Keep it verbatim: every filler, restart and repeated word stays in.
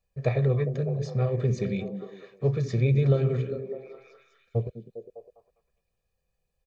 حتة حلوة جدا اسمها اوبن سي في. اوبن سي في دي لايبرري.